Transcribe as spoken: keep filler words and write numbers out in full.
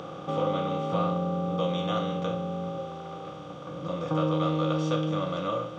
forma en un fa dominante, donde está tocando la séptima menor